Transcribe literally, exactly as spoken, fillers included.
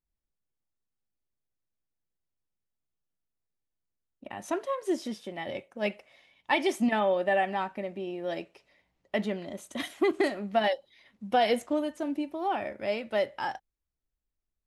Yeah, sometimes it's just genetic. Like I just know that I'm not going to be like a gymnast. But but it's cool that some people are, right? But uh,